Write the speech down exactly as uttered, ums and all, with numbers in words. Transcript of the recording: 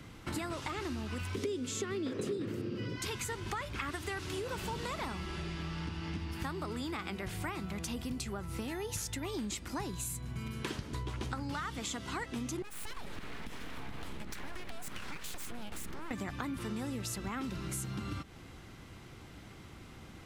Yellow animal with big shiny teeth takes a bite out of their beautiful meadow. Thumbelina and her friend are taken to a very strange place. A lavish apartment in the city. The tourists cautiously explore their unfamiliar surroundings.